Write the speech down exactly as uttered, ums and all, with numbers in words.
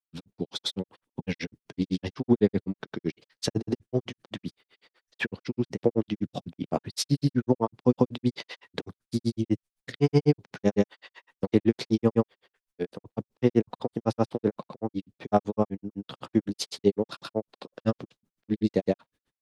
vingt pour cent, je payerai tous les remontes que j'ai. Ça dépend du produit. Surtout, ça dépend du produit. Parce que s'ils vendent un produit donc il est très populaire, donc le client, euh, donc après la confirmation de la commande, il peut avoir une autre publicité, une autre vente un peu plus derrière.